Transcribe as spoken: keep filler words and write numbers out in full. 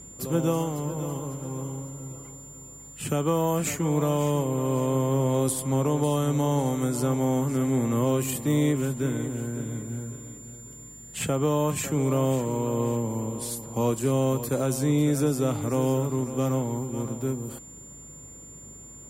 بدار شب عاشوراست، ما رو با امام زمانمون آشتی بده. شب عاشوراست، حاجات عزیز زهرا رو برآورده بخیر.